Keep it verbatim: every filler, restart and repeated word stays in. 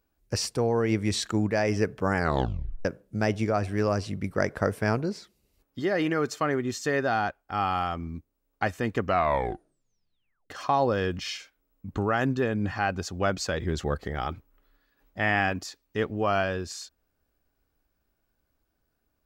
a story of your school days at Brown that made you guys realize you'd be great co-founders? Yeah, you know, it's funny when you say that. Um, I think about college. Brendan had this website he was working on, and it was